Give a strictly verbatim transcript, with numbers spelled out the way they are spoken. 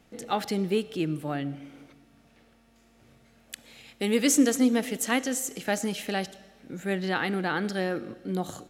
auf den Weg geben wollen. Wenn wir wissen, dass nicht mehr viel Zeit ist, ich weiß nicht, vielleicht würde der eine oder andere noch